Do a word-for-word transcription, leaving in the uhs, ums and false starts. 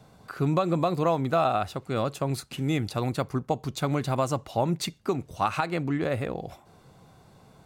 금방금방 돌아옵니다 하셨고요. 정숙희님, 자동차 불법 부착물 잡아서 범칙금 과하게 물려야 해요.